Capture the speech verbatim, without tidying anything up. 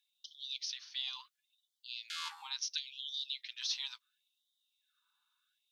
relaxing feel, and uh, when it's done healing, you can just hear the